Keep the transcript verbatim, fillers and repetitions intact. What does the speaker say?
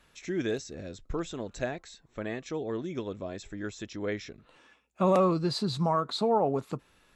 Strew this as personal tax, financial, or legal advice for your situation. Hello, this is Mark Sorrell with the